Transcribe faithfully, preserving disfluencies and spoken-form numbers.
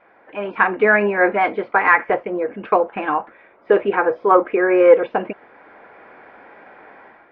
anytime during your event just by accessing your control panel. So if you have a slow period or something